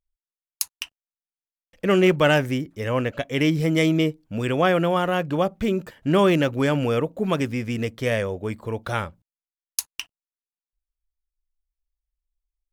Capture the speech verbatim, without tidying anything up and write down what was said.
Ĩno nĩ mbarathi ĩroneka ĩrĩ ihenya-inĩ, mwĩrĩ wayo nĩ wa rangi wa pink, no ĩna guoya mwerũ kuma gĩthithi-inĩ kĩayo gũikũrũka.